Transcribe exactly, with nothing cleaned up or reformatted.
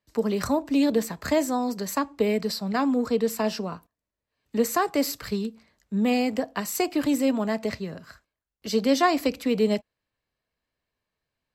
pour les remplir de sa présence, de sa paix, de son amour et de sa joie. Le Saint-Esprit m'aide à sécuriser mon intérieur. J'ai déjà effectué des nettoyages